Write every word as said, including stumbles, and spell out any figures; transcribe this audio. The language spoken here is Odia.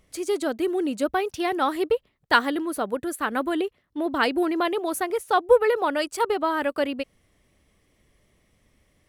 ଅଛି ଯେ ଯଦି ମୁଁ ନିଜ ପାଇଁ ଠିଆ ନହେବି, ତା'ହେଲେ ମୁଁ ସବୁଠୁ ସାନ ବୋଲି ମୋ' ଭାଇଭଉଣୀମାନେ ମୋ' ସାଙ୍ଗେ ସବୁବେଳେ ମନଇଚ୍ଛା ବ୍ୟବହାର କରିବେ ।